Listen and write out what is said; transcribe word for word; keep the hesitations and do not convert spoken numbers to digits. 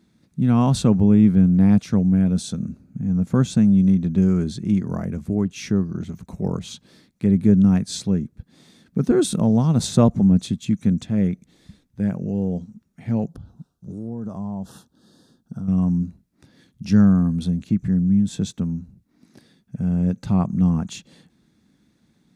You know, I also believe in natural medicine. And the first thing you need to do is eat right. Avoid sugars, of course. Get a good night's sleep. But there's a lot of supplements that you can take that will help ward off um, germs and keep your immune system uh, at top notch.